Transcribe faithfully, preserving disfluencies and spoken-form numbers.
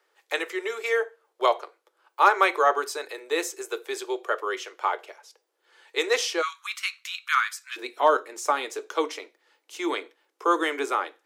And if you're new here, welcome. I'm Mike Robertson, and this is the Physical Preparation Podcast. In this show, we take deep dives into the art and science of coaching, cueing, program design,